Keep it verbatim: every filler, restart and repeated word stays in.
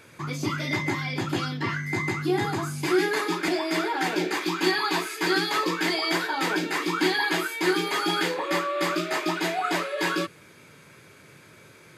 Then she could have died and came back. You're a stupid hoe. You're a stupid hoe. You're a stupid.